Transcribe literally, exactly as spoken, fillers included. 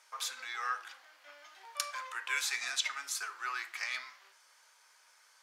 in New York and producing instruments that really came